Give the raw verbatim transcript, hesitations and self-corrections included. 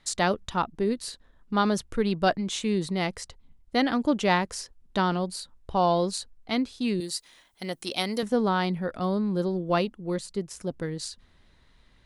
stout top boots, Mama's pretty buttoned shoes next, then Uncle Jack's, Donald's, Paul's, and Hugh's, and at the end of the line her own little white worsted slippers.